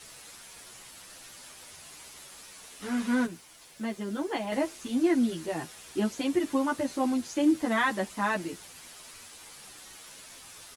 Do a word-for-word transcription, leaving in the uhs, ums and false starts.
Aham. Mas eu não era assim, amiga. Eu sempre fui uma pessoa muito centrada, sabe?